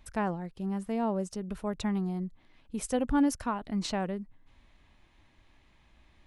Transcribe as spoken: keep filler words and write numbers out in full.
skylarking as they always did before turning in, he stood upon his cot and shouted,